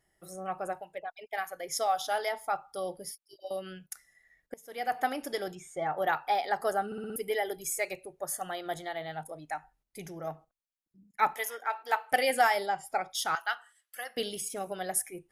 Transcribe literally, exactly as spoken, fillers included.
Fosse una cosa completamente nata dai social e ha fatto questo, mh, questo riadattamento dell'Odissea. Ora, è la cosa più fedele all'Odissea che tu possa mai immaginare nella tua vita, ti giuro. Ha preso- ha- l'ha presa e l'ha stracciata, però è bellissimo come l'ha scritta.